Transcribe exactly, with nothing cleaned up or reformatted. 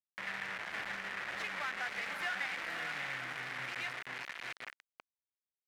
cinquanta, attenzione.